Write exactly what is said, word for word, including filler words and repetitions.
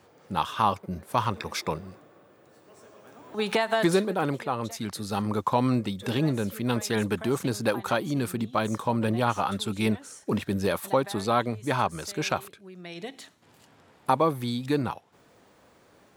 nach harten Verhandlungsstunden. Wir sind mit einem klaren Ziel zusammengekommen, die dringenden finanziellen Bedürfnisse der Ukraine für die beiden kommenden Jahre anzugehen. Und ich bin sehr erfreut zu sagen, wir haben es geschafft. Aber wie genau?